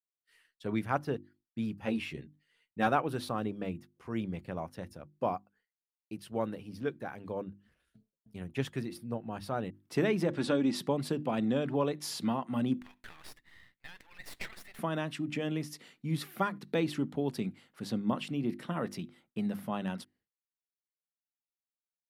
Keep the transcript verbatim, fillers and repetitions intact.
So we've had to be patient. Now, that was a signing made pre-Mikel Arteta, but it's one that he's looked at and gone, you know, just because it's not my signing. Today's episode is sponsored by NerdWallet's Smart Money Podcast. NerdWallet's trusted financial journalists use fact-based reporting for some much-needed clarity in the finance.